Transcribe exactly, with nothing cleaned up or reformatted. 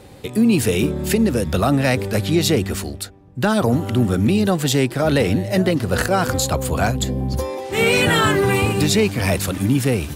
Bij Unive vinden we het belangrijk dat je je zeker voelt. Daarom doen we meer dan verzekeren alleen en denken we graag een stap vooruit. De zekerheid van Unive.